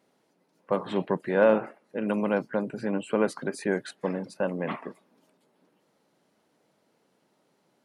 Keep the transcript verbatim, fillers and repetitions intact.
Bajo su propiedad, el número de plantas inusuales creció exponencialmente.